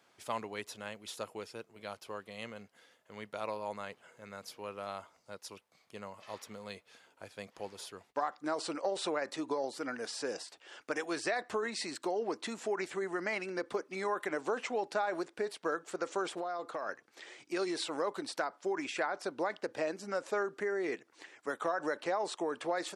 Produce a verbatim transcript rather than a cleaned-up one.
we found a way tonight. We stuck with it. We got to our game, and, and we battled all night. And that's what, uh, that's what, you know, ultimately, I think, pulled us through. Brock Nelson also had two goals and an assist. But it was Zach Parisi's goal with two forty-three remaining that put New York in a virtual tie with Pittsburgh for the first wild card. Ilya Sorokin stopped forty shots and blanked the Pens in the third period. Ricard Raquel scored twice